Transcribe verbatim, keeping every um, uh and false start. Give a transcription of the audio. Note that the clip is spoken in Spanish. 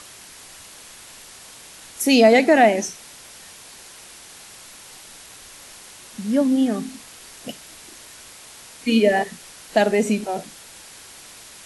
Sí, ¿allá qué hora es? Dios mío. Sí, ya, tardecito.